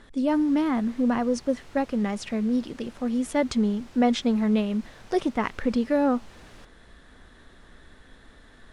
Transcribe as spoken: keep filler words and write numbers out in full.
The young man whom I was with recognized her immediately, for he said to me, mentioning her name, "Look at that pretty girl."